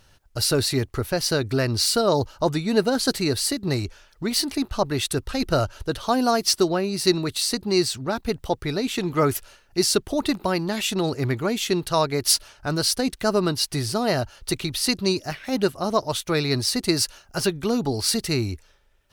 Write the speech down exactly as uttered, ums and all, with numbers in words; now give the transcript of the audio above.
Associate Professor Glenn Searle of the University of Sydney recently published a paper that highlights the ways in which Sydney's rapid population growth is supported by national immigration targets and the state government's desire to keep Sydney ahead of other Australian cities as a global city.